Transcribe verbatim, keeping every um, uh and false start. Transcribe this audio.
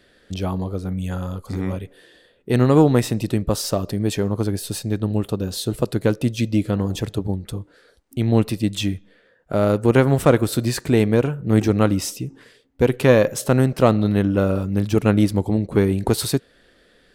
pigiama a casa mia, cose mm. varie. E non avevo mai sentito in passato, invece è una cosa che sto sentendo molto adesso, il fatto che al T G dicano a un certo punto, in molti T G, uh, vorremmo fare questo disclaimer, noi giornalisti, perché stanno entrando nel, nel giornalismo, comunque in questo settore,